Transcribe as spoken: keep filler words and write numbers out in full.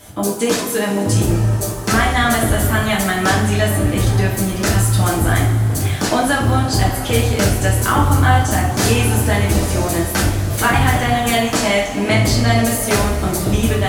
um dich zu ermutigen. Mein Name ist Asania und mein Mann Silas und ich dürfen hier die Pastoren sein. Unser Wunsch als Kirche ist, dass auch im Alltag Jesus deine Vision ist. Freiheit deine Realität, Menschen deine Mission und Liebe deine